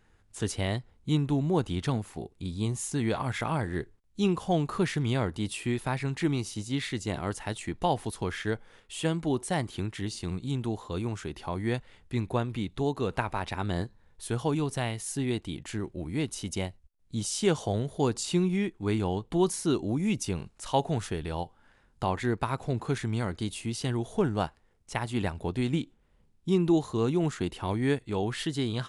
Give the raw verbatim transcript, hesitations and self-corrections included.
此前，印度莫迪政府已因四月二十二日印控克什米尔地区发生致命袭击事件而采取报复措施，宣布暂停执行印度核用水条约，并关闭多个大坝闸门。随后又在四月底至五月期间，以泄洪或清淤为由，多次无预警操控水流，导致巴控克什米尔地区陷入混乱，加剧两国对立。印度核用水条约由世界银行